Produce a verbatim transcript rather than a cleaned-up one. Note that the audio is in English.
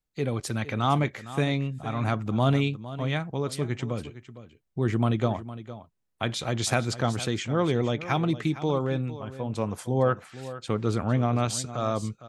you know, it's an economic, it's an economic thing. thing. I don't have the money. Have the money. Oh yeah. Well, let's oh, yeah. look at your well, budget. Look at your budget. Where's your money going? Where's your money going? I just, I just had this conversation earlier. Like, how many people are in? My phone's on the floor, so it doesn't ring on us. Um,